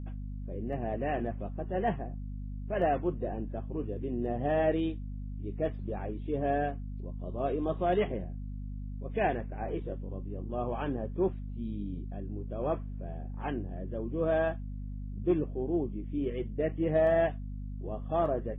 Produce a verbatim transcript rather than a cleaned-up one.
فإنها لا نفقة لها، فلا بد أن تخرج بالنهار لكسب عيشها وقضاء مصالحها. وكانت عائشة رضي الله عنها تفتي المتوفى عنها زوجها بالخروج في عدتها، وخرجت